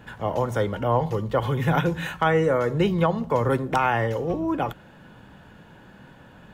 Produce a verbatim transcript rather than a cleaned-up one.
ôn dày mà đón hồn trôi hay ní nhóm có rình đài ôi đặc